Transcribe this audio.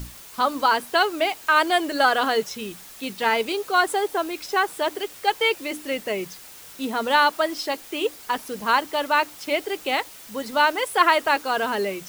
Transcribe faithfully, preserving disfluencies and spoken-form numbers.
हम वास्तव में आनंद लऽ रहल छी कि ड्राइविंग कौशल समीक्षा सत्र कतेक विस्तृत अछि। ई हमरा अपन शक्ति आ सुधार करबाक क्षेत्रकेँ बुझबामे सहायता कऽ रहल अछि।